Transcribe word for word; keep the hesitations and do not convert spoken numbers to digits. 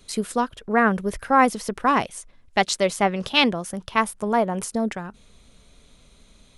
who flocked round with cries of surprise, fetched their seven candles, and cast the light on Snowdrop.